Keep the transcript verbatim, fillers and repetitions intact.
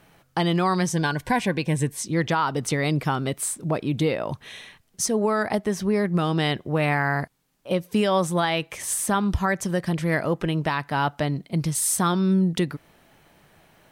an enormous amount of pressure because it's your job, it's your income, it's what you do. So we're at this weird moment where it feels like some parts of the country are opening back up and, and to some degree